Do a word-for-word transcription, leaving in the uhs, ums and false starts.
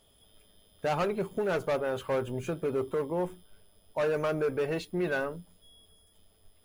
در حالی که خون از بدنش خارج میشد به دکتر گفت آیا من به بهشت میرم؟